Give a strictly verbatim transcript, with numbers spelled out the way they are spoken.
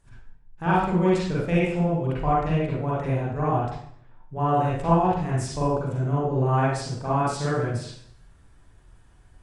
After which the faithful would partake of what they had brought, while they thought and spoke of the noble lives of God's servants